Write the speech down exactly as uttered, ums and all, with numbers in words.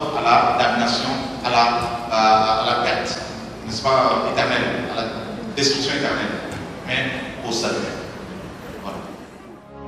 à la damnation, à la, à, à la perte, n'est-ce pas, éternelle, à la destruction éternelle, mais au salut.